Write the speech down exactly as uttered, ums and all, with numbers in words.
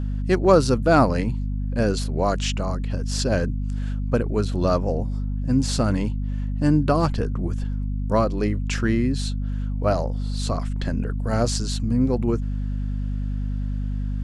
It was a valley, as the watchdog had said, but it was level and sunny and dotted with broad-leaved trees, while soft tender grasses mingled with